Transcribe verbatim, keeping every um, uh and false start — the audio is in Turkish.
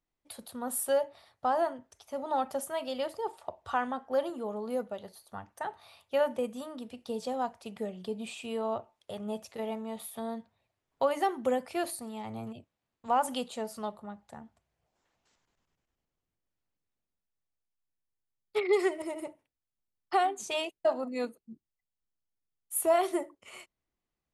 tutması, bazen kitabın ortasına geliyorsun ya, fa- parmakların yoruluyor böyle tutmaktan. Ya da dediğin gibi gece vakti gölge düşüyor. E, net göremiyorsun. O yüzden bırakıyorsun yani. Hani vazgeçiyorsun okumaktan. Sen şey savunuyorsun. Sen